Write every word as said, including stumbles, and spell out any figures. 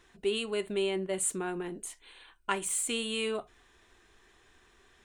Be with me in this moment. I see you.